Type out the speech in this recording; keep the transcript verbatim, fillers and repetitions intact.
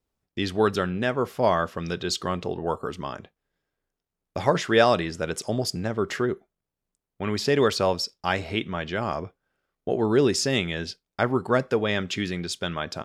These words are never far from the disgruntled worker's mind. The harsh reality is that it's almost never true. When we say to ourselves, I hate my job, what we're really saying is, I regret the way I'm choosing to spend my time.